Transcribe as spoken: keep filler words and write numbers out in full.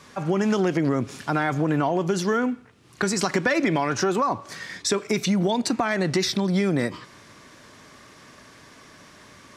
I have one in the living room and I have one in Oliver's room because it's like a baby monitor as well. So if you want to buy an additional unit,